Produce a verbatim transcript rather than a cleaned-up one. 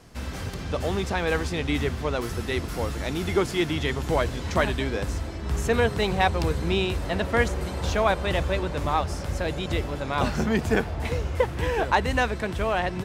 The only time I'd ever seen a D J before that was the day before. I was like, I need to go see a D J before I try to do this. Similar thing happened with me, and the first show I played, I played with a mouse. So I D J'd with a mouse. Me too. Me too. I didn't have a controller. I had